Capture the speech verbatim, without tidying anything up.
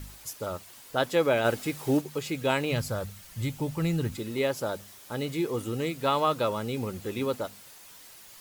आसता ताच्या वेळारची खूब अशीं गाणीं आसात जीं कोंकणीन रचिल्लीं आसात आनी जीं अजुनूय गांवा गांवांनी म्हणटलीं वतात.